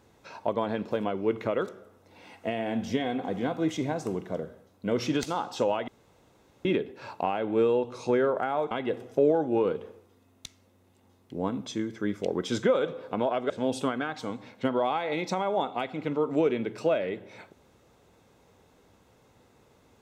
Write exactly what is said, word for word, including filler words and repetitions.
I'll go ahead and play my woodcutter. And Jen, I do not believe she has the woodcutter. No, she does not. So I get defeated. I will clear out. I get four wood. One, two, three, four, which is good. I'm, I've got almost to my maximum. Remember, I anytime I want, I can convert wood into clay.